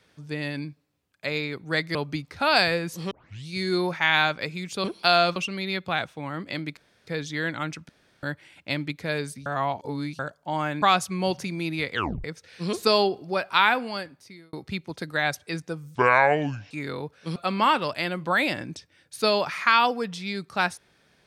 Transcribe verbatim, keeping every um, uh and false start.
than a regular because mm-hmm. you have a huge social, uh, social media platform, and because you're an entrepreneur, and because you're all you're on cross multimedia airwaves. Mm-hmm. So what I want to people to grasp is the value mm-hmm. of a model and a brand. So how would you classify